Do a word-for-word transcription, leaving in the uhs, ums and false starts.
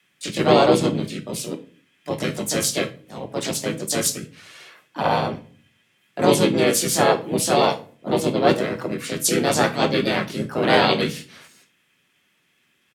cíti veľa rozhodnutí po, po tejto ceste, alebo počas tejto cesty. A rozhodne si sa musela rozhodovať, tak ako my všetci, na základe nejakých reálnych